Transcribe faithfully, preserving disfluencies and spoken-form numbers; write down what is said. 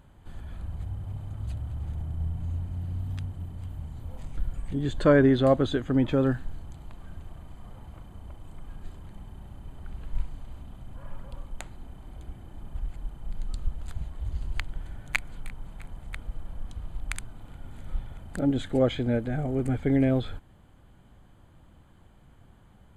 You just tie these opposite from each other. I'm just squashing that down with my fingernails.